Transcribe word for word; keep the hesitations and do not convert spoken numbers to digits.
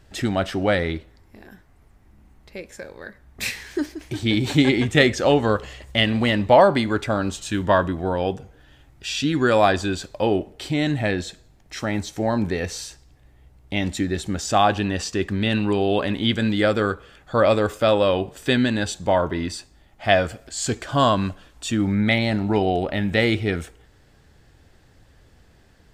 too much away. Yeah. Takes over. he, he he takes over. And when Barbie returns to Barbie World, she realizes, oh, Ken has transformed this into this misogynistic men rule, and even the other her other fellow feminist Barbies have succumbed to man rule, and they have